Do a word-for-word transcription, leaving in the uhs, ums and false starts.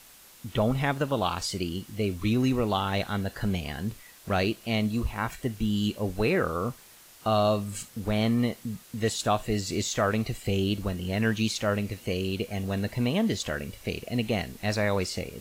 don't have the velocity. They really rely on the command, right? And you have to be aware of when the stuff is, is starting to fade, when the energy is starting to fade, and when the command is starting to fade. And again, as I always say,